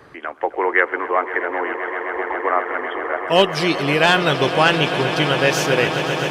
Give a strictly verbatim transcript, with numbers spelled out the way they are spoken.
Un po' quello che è avvenuto anche da noi con un'altra misura. Oggi l'Iran, dopo anni, continua ad essere